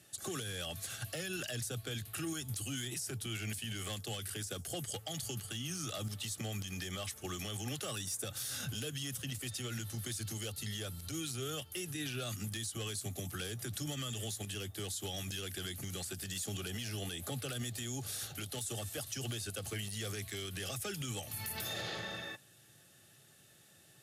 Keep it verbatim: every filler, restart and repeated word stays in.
scolaire. Elle, elle s'appelle Chloé Druet. Cette jeune fille de vingt ans a créé sa propre entreprise, aboutissement d'une démarche pour le moins volontariste. La billetterie du Festival de Poupées s'est ouverte il y a deux heures et déjà des soirées sont complètes. Thomas Mindron, son directeur, sera en direct avec nous dans cette édition de la mi-journée. Quant à la météo, le temps sera perturbé cet après-midi avec des rafales de vent.